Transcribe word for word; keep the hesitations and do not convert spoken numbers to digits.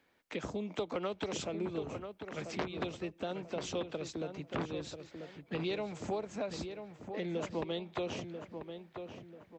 que junto con otros saludos recibidos de tantas otras latitudes me dieron fuerzas en los momentos